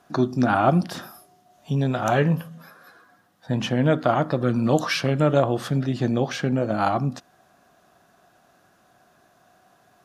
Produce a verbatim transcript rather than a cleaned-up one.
Guten Abend Ihnen allen. Es ist ein schöner Tag, aber ein noch schönerer, hoffentlich ein noch schönerer Abend.